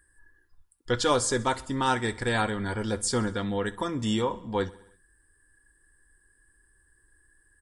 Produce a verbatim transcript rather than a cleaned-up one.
Perciò se Bhakti Marga è creare una relazione d'amore con Dio, vuol